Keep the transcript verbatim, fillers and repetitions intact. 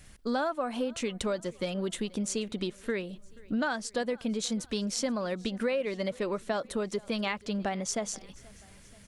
Love or hatred towards a thing which we conceive to be free must, other conditions being similar, be greater than if it were felt towards a thing acting by necessity.